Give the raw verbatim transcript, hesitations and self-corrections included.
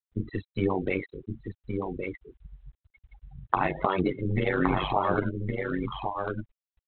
interstitial basis, interstitial basis. I find it very hard, very hard